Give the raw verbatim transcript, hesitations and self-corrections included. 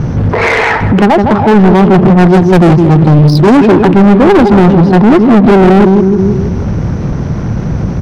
Для вас, похоже, важно проводить совместное время с мужем, а для него, возможно, совместное время